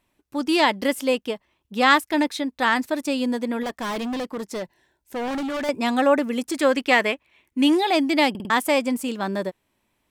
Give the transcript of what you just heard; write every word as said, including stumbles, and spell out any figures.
പുതിയ അഡ്രസ്സിലേക്ക് gas connection transfer ചെയ്യുന്നതിനുള്ള കാര്യങ്ങളെക്കുറിച്ച് ഫോണിലൂടെ ഞങ്ങളോട് വിളിച്ചു ചോദിക്കാതെ നിങ്ങൾ എന്തിനാ ഗ്യാസ് ഏജൻസിയിൽ വന്നത്?